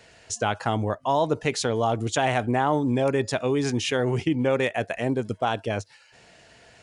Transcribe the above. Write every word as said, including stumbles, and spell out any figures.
dot com, where all the picks are logged, which I have now noted to always ensure we note it at the end of the podcast.